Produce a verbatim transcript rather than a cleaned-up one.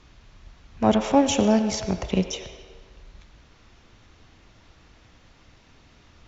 марафон желаний смотреть